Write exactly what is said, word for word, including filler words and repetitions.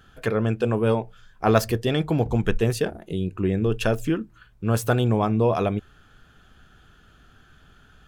que realmente no veo a las que tienen como competencia, incluyendo Chatfuel, no están innovando a la misma.